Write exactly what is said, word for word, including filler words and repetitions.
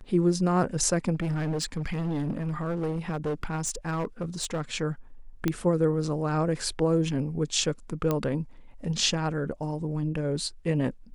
He was not a second behind his companion, and hardly had they passed out of the structure before there was a loud explosion which shook the building and shattered all the windows in it.